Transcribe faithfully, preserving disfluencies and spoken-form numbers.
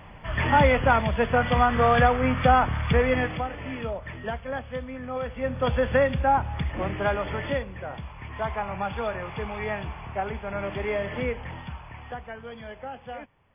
Ahí estamos, se están tomando el agüita, se viene el partido, la clase mil novecientos sesenta contra los ochenta, sacan los mayores, usted muy bien, Carlito no lo quería decir, saca el dueño de casa.